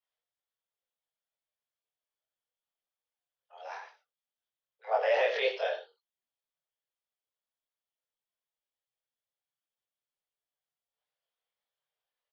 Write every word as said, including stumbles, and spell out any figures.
Las batallas de freestyle.